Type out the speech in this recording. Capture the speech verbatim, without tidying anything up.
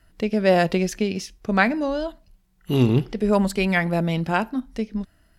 Det kan være, det kan ske på mange måder. Mm. Det behøver måske ikke engang være med en partner. Det kan